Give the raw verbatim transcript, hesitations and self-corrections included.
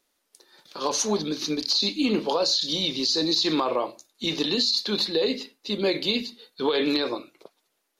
Ɣef wudem n tmetti i nebɣa seg yidisan-is i meṛṛa: idles, tutlayt, timagit d wayen-nniḍen.